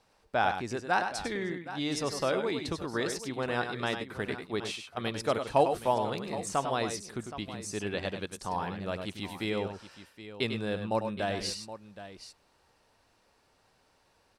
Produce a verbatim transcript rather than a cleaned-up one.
back. Is it that two years or so where you took a risk, you went out, you made The Critic, which, I mean, it's got a cult following, in some ways could be considered ahead of its time, like if you feel in the modern day